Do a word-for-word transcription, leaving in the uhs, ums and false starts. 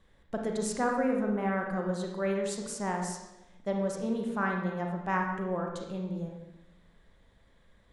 But the discovery of America was a greater success than was any finding of a back door to India.